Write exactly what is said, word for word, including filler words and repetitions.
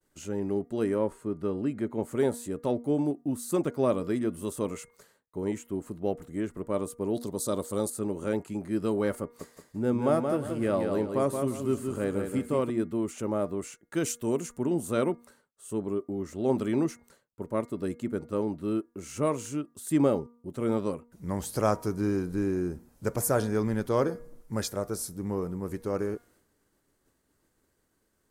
no play-off da Liga Conferência, tal como o Santa Clara da Ilha dos Açores. Com isto, o futebol português prepara-se para ultrapassar a França no ranking da UEFA. Na Mata Real, em Passos de Ferreira, vitória dos chamados Castores por um zero sobre os londrinos, por parte da equipa então de Jorge Simão, o treinador. Não se trata de, de, da passagem da eliminatória, mas trata-se de uma, de uma vitória